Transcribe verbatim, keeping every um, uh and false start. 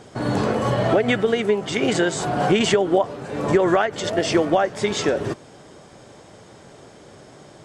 When you believe in Jesus, He's your, your righteousness, your white t-shirt.